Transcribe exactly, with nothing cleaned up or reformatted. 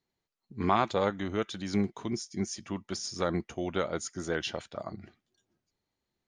Mader gehörte diesem Kunstinstitut bis zu seinem Tode als Gesellschafter an.